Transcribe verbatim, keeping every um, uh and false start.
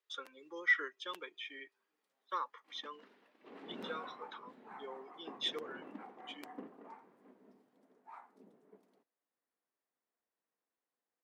省宁波市江北区大埔乡印江河塘有印修人故居。